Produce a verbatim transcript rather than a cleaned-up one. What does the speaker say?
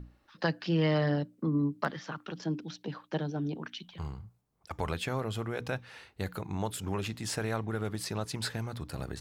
tak je padesát procent úspěchu, teda za mě určitě. Hmm. A podle čeho rozhodujete, jak moc důležitý seriál bude ve vysílacím schématu televize?